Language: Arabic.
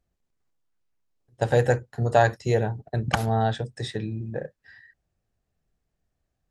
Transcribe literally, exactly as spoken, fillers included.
انت فايتك متعة كتيرة، انت ما شفتش ال...